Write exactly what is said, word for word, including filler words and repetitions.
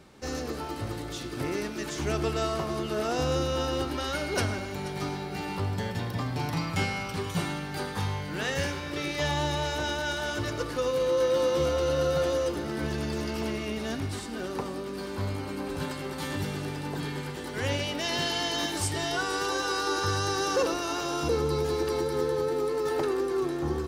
She gave me trouble all of my life. Ran me out in the cold rain and snow. Rain and snow.